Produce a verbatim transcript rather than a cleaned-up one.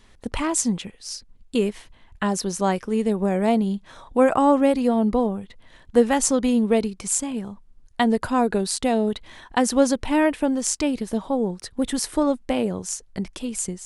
The passengers, if, as was likely, there were any, were already on board, the vessel being ready to sail, and the cargo stowed, as was apparent from the state of the hold, which was full of bales and cases.